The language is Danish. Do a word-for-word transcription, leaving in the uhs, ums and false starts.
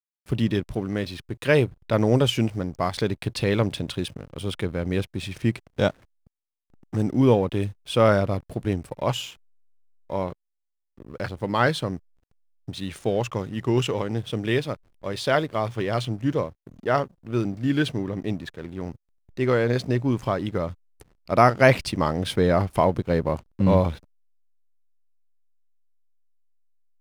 fordi det er et problematisk begreb. Der er nogen, der synes, man bare slet ikke kan tale om tantrisme, og så skal det være mere specifik. Ja. Men udover det, så er der et problem for os, og altså for mig som kan sige, forsker i gåseøjne, som læser, og i særlig grad for jer som lyttere. Jeg ved en lille smule om indisk religion. Det går jeg næsten ikke ud fra, I gør. Og der er rigtig mange svære fagbegreber, mm. og